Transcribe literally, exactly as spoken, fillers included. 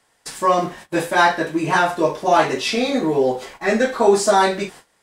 from the fact that we have to apply the chain rule and the cosine